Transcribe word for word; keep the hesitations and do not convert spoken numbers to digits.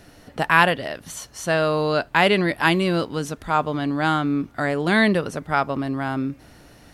the additives. So I didn't, re- I knew it was a problem in rum, or I learned it was a problem in rum